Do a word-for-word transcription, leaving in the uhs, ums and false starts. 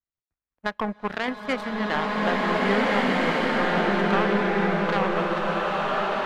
La concurrència general, la reunió del prova